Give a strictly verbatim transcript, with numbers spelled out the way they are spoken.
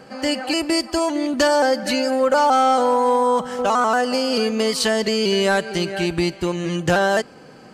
की भी तुम धज उड़ाओ, तालीम शरीयत की भी तुम धज